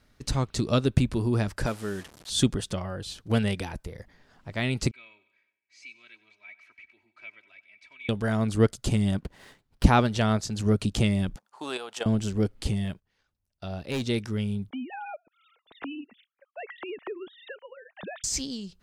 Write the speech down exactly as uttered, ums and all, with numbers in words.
talk to other people who have covered superstars when they got there. Like, I need to go see what it was like for people who covered, like, Antonio Brown's rookie camp, Calvin Johnson's rookie camp, Julio Jones' rookie camp, uh, A J Green. See